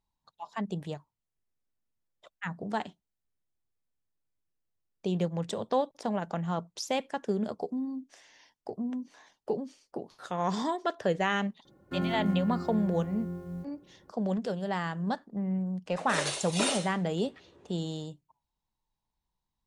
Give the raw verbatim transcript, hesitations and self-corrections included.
Khó khăn tìm việc. Chỗ nào cũng vậy. Tìm được một chỗ tốt xong là còn hợp sếp các thứ nữa cũng cũng cũng cũng khó, mất thời gian. Thế nên là nếu mà không muốn không muốn, kiểu như là, mất, ừm, cái khoảng trống thời gian đấy ấy, thì